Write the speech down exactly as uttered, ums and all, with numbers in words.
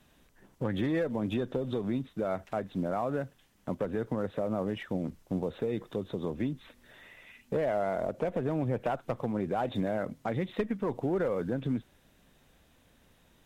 Bom dia, bom dia a todos os ouvintes da Rádio Esmeralda. É um prazer conversar novamente com, com você e com todos os seus ouvintes. É, até fazer um retrato para a comunidade, né? A gente sempre procura, dentro do